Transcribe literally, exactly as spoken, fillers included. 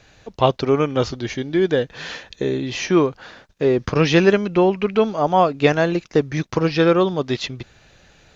Patronun nasıl düşündüğü de e, şu e, projelerimi doldurdum ama genellikle büyük projeler olmadığı için